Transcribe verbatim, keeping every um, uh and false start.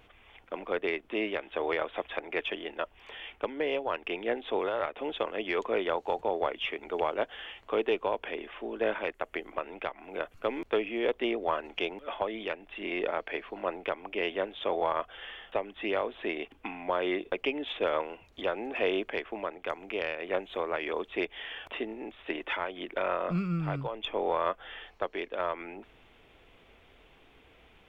咁佢哋啲人就會有濕疹嘅出現啦。咁咩環境因素呢？嗱，通常咧，如果佢哋有嗰個遺傳嘅話呢，佢哋個皮膚呢係特別敏感嘅。咁對於一啲環境可以引致啊皮膚敏感嘅因素啊，甚至有時唔係經常引起皮膚敏感嘅因素，例如好似天時太熱啊、太乾燥啊，特別嗯。